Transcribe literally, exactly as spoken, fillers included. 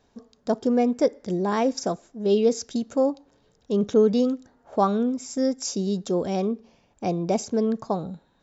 documented the lives of various people, including Huang Shiqi Joan and Desmond Kon.